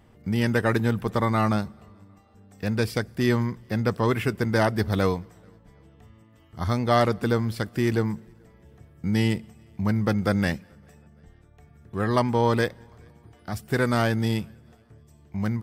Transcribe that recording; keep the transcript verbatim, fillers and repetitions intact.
നീ എൻ്റെ കടിഞ്ഞൂൽ പുത്രനാണ്, എൻ്റെ ശക്തിയും എൻ്റെ പൗരുഷത്തിൻ്റെ ആദ്യഫലവും. അഹങ്കാരത്തിലും ശക്തിയിലും നീ മുൻപൻ തന്നെ. വെള്ളം പോലെ അസ്ഥിരനായ നീ മുൻപ്